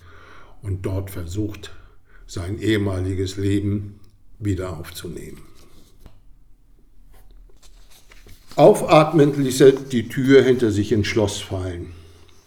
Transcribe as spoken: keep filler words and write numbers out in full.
und dort versucht, sein ehemaliges Leben wieder aufzunehmen. Aufatmend ließ er die Tür hinter sich ins Schloss fallen.